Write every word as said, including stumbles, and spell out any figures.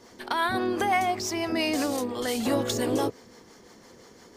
Anteeksi minulle juoksella.